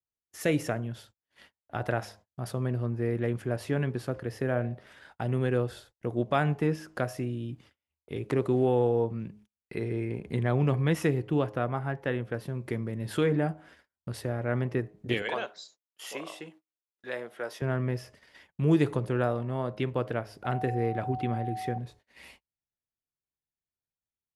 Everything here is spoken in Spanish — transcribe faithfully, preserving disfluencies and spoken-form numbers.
seis años atrás, más o menos, donde la inflación empezó a crecer a, a números preocupantes, casi eh, creo que hubo, mm, eh, en algunos meses estuvo hasta más alta la inflación que en Venezuela, o sea, realmente ¿De descon- veras? Sí, Wow. sí, la inflación al mes muy descontrolado, ¿no? Tiempo atrás, antes de las últimas elecciones.